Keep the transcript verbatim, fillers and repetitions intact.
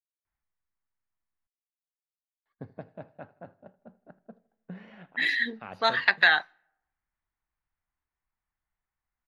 عش عشان صح فعلًا.